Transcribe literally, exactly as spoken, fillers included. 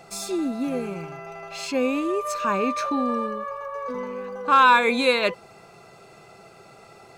细叶谁裁出？二月